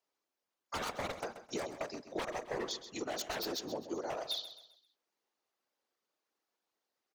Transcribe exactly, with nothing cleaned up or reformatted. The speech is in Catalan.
A la porta hi ha un petit guardapols i unes bases motllurades.